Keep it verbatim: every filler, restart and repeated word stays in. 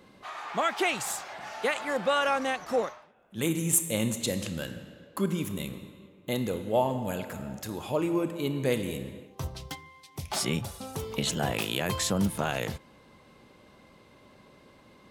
Marquise, get your butt on that court. Ladies and gentlemen, good evening, and a warm welcome to Hollywood in Berlin. See, it's like yikes on fire.